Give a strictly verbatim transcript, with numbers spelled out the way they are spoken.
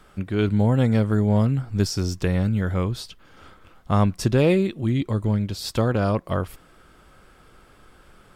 Good morning, everyone. This is Dan, your host. Um, today, we are going to start out our